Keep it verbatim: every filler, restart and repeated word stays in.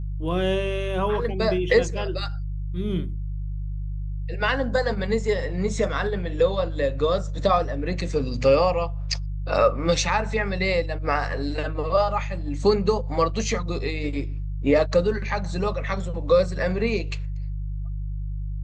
وهو المعلم كان بقى اسمع بيشغل. بقى. امم. المعلم بقى لما نسي نسي يا معلم اللي هو الجواز بتاعه الامريكي في الطياره. آه، مش عارف يعمل ايه. لما لما بقى راح الفندق ما رضوش يحجو- ي- ياكدوا له الحجز اللي هو كان حاجزه في الجواز الامريكي.